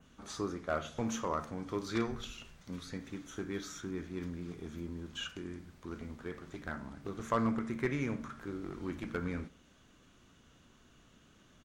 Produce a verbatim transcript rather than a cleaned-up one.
pessoas e casos. Fomos falar com todos eles no sentido de saber se havia, havia miúdos que poderiam querer praticar, não é? De outra forma não praticariam porque o equipamento